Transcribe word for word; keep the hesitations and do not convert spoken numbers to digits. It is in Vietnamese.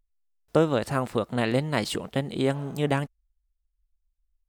Tôi với thằng Phước này lên nảy xuống trên yên như đang